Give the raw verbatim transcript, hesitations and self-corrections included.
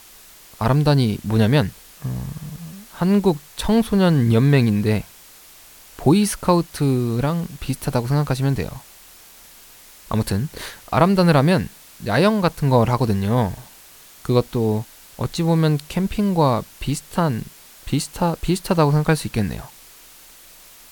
아람단이 뭐냐면 어, 한국 청소년 연맹인데 보이스카우트랑 비슷하다고 생각하시면 돼요. 아무튼 아람단을 하면 야영 같은 걸 하거든요. 그것도 어찌 보면 캠핑과 비슷한 비슷하, 비슷하다고 생각할 수 있겠네요.